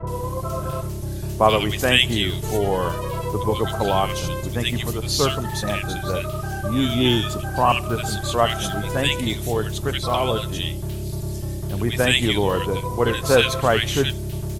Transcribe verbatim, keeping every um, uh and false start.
Father, we thank you for the book of Colossians. We thank you for the circumstances that you use to prompt this instruction. We thank you for its Christology. And we thank you, Lord, that what it says Christ should